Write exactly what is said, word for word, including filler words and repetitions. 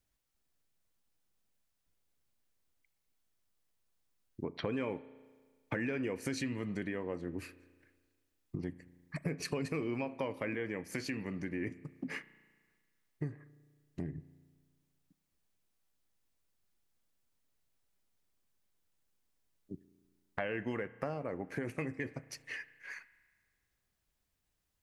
뭐 전혀 관련이 없으신 분들이어가지고 근데 전혀 음악과 관련이 없으신 분들이 네. 발굴했다라고 표현하는 게 맞지.